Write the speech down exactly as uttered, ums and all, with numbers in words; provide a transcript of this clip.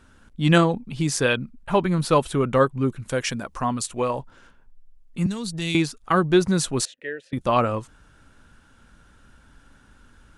"You know," he said, helping himself to a dark blue confection that promised well, "in those days, our business was scarcely thought of.